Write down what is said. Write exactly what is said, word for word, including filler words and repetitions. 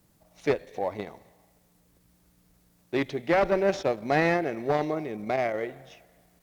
fit for him. The togetherness of man and woman in marriage